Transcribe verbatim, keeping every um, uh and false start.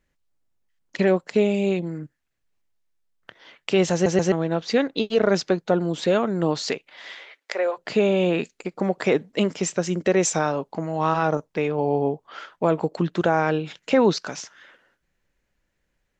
Creo que, mm, que esa es una buena opción. Y respecto al museo, no sé. Creo que, que como que en qué estás interesado, como arte o, o algo cultural. ¿Qué buscas?